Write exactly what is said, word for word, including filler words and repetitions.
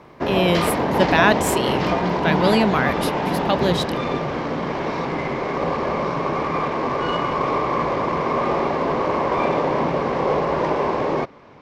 is The Bad Seed by William March, which was published